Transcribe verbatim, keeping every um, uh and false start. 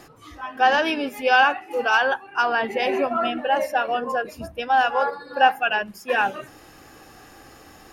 Cada divisió electoral elegeix un membre segons el sistema de vot preferencial.